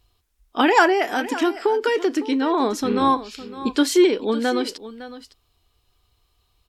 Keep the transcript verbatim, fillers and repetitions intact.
あれあれあと脚本書いた時の、その、愛しい女の人。